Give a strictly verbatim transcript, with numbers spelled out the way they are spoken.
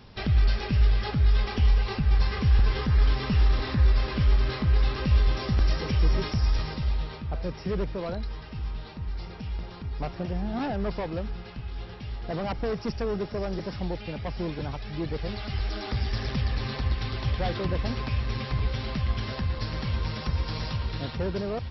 আপনি ছিঁড়ে দেখতে পারেন মাঝখানে, হ্যাঁ নো প্রবলেম। এবং আপনি চেষ্টা করে দেখতে পারেন যেটা সম্ভব কিনা, পসিবল কিনা, হাত দিয়ে দেখেন, ট্রাই করে দেখেন, ছেড়ে দিন।